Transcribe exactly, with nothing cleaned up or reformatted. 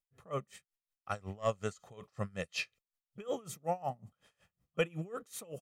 approach. I love this quote from Mitch. Bill is wrong, but he worked so